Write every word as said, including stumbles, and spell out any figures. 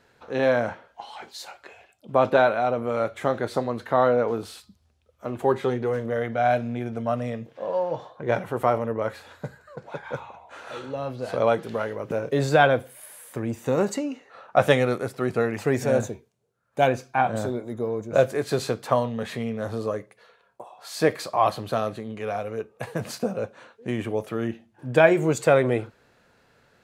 Yeah. Oh, it's so good. Bought that out of a trunk of someone's car that was unfortunately doing very bad and needed the money, and oh, I got it for five hundred bucks. Wow, I love that. So I like to brag about that. Is that a three thirty? I think it, it's three thirty. three thirty. Yeah. That is absolutely yeah. gorgeous. That's it's just a tone machine. This is like six awesome sounds you can get out of it instead of the usual three. Dave was telling me